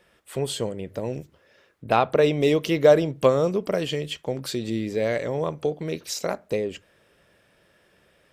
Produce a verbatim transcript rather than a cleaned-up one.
funcione. Então, dá para ir meio que garimpando para gente, como que se diz, é, é um, um pouco meio que estratégico.